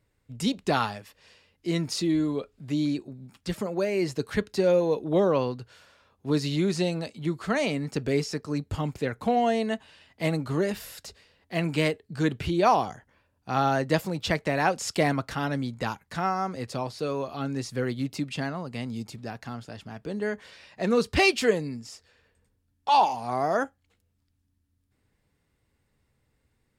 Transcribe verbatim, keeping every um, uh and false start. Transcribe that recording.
deep dive into the different ways the crypto world was using Ukraine to basically pump their coin and grift and get good P R. Uh, definitely check that out, scam economy dot com. It's also on this very YouTube channel. Again, youtube.com slash Matt Binder. And those patrons are